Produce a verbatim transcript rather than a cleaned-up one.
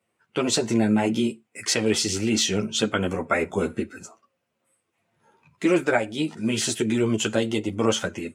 τόνισαν την ανάγκη εξέβρεσης λύσεων σε πανευρωπαϊκό επίπεδο. Ο κ. Ντράγκη μίλησε στον κ. Μητσοτάκη για την πρόσφατη